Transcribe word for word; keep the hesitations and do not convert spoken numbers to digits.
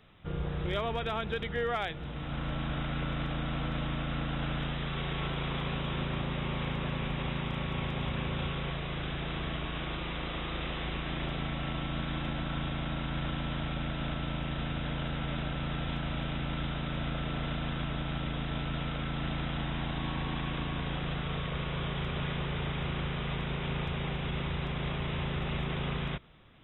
We have about a hundred degree rise.